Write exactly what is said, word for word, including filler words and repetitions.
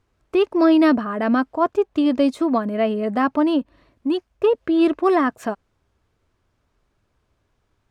प्रत्येक महिना भाडामा कति तिर्दैछु भनेर हेर्दा पनि निकै पिर पो लाग्छ।